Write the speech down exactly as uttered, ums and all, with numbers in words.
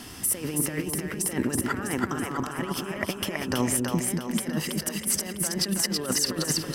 Saving thirty-three percent with Prime on all body care and candles. Get a fifty stem bunch of tulips for just